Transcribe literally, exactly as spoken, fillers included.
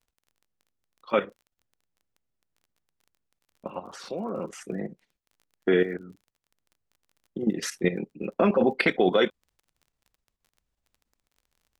はい。ああ、そうなんですね。えー、いいですね。なんか僕結構外